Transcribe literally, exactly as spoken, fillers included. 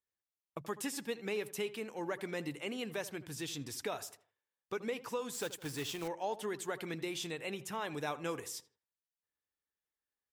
A participant may have taken or recommended any investment position discussed, but may close such position or alter its recommendation at any time without notice.